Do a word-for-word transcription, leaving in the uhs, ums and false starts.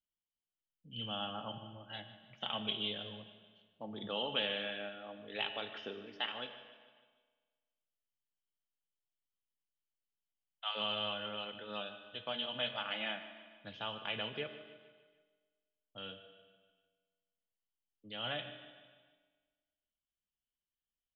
Nhưng mà ông à, sao ông bị ờ, ông bị đố về ông bị lạc qua lịch sử hay sao ấy? Rồi rồi rồi, rồi, được rồi, thế coi như hôm nay hòa nha, lần sau tái đấu tiếp. Ừ, nhớ đấy.